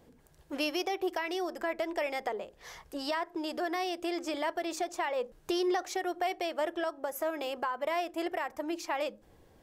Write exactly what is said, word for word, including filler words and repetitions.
विविध ठिकाणी उद्घाटन करण्यात आले। यात निधोना येथील जिल्हा परिषद शाळेत तीन लक्ष रुपये पेवर क्लॉक बसवणे, बाबरा येथील प्राथमिक शाळेत